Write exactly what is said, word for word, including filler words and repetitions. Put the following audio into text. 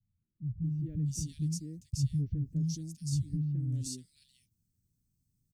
Ici Alexandre Texier, prochaine station, Lucien Lallier.